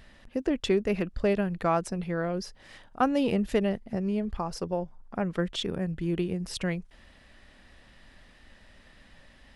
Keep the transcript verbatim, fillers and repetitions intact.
Hitherto they had played on gods and heroes, on the infinite and the impossible, on virtue and beauty and strength.